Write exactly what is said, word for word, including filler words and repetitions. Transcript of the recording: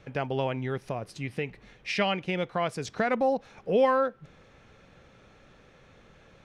down below on your thoughts. Do you think Sean came across as credible, or